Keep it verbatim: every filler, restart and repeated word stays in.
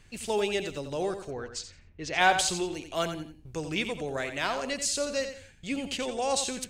flowing into the lower courts is absolutely unbelievable right now, and it's so that you can kill lawsuits